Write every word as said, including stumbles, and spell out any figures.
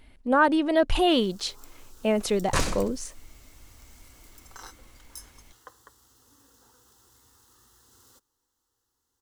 "Not even a page," answered the echoes.